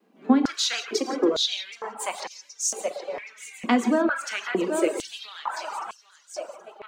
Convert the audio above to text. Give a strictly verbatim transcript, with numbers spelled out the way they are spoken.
pointed shape typical of insects, as well as taking insects.